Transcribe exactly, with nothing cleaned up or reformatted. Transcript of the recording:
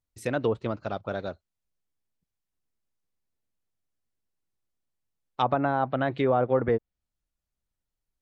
इससे ना दोस्ती मत खराब करा कर। अपना अपना क्यू आर कोड भेज।